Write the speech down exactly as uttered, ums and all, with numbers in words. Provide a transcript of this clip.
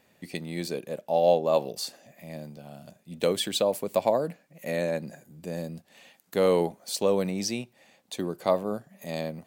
You can use it at all levels. And uh, you dose yourself with the hard, and then go slow and easy to recover and